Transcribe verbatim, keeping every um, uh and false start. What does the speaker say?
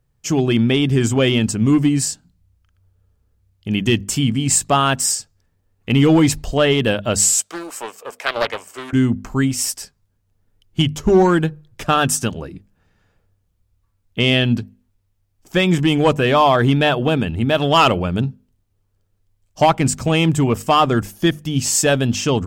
actually made his way into movies, and he did T V spots, and he always played a, a spoof of, of kind of like a voodoo priest. He toured constantly. And things being what they are, he met women. He met a lot of women. Hawkins claimed to have fathered fifty-seven children.